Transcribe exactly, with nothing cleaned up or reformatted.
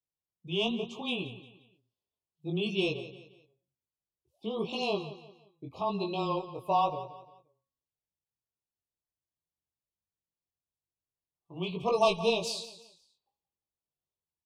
the in-between, the mediator. Through him, we come to know the Father. And we can put it like this.